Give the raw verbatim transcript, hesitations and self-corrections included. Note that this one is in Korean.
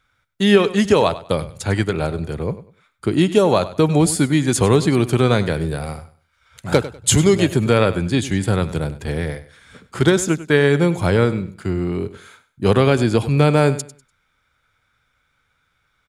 이어, 이겨왔던 자기들 나름대로 그 이겨왔던 모습이 이제 저런 식으로 드러난 게 아니냐. 그러니까 아, 주눅이 든다라든지 주위 사람들한테 그랬을 때는 과연 그 여러 가지 이제 험난한